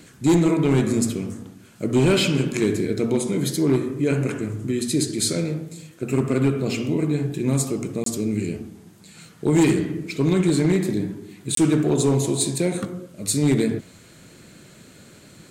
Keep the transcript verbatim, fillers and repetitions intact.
День народного единства. А ближайшее мероприятие – это областной фестиваль ярмарка «Берестейские сани», который пройдет в нашем городе тринадцатого-пятнадцатого января. Уверен, что многие заметили и, судя по отзывам в соцсетях, оценили